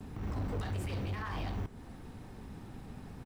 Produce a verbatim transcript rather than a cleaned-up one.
คงปฏิเสธไม่ได้อะ